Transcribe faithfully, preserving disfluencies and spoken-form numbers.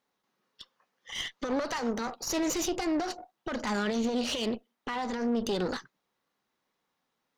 Por lo tanto, se necesitan dos portadores del gen para transmitirla.